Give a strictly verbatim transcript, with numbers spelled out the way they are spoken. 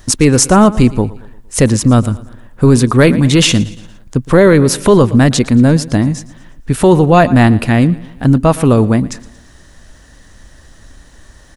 "Be the Star People," said his mother, who was a great magician. The prairie was full of magic in those days, before the white man came and the buffalo went.